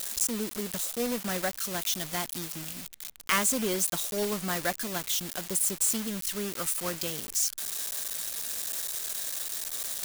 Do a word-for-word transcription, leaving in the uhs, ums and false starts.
absolutely the whole of my recollection of that evening, as it is the whole of my recollection of the succeeding three or four days.